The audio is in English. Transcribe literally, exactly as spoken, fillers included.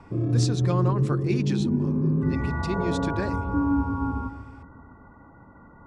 This has gone on for ages among them and continues today.